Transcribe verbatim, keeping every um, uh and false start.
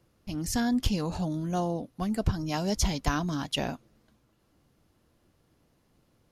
屏山橋紅路搵個朋友一齊打麻雀